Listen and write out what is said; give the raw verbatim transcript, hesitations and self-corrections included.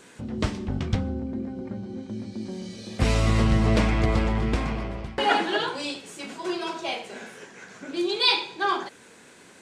Oui, c'est pour une enquête. Les lunettes, non.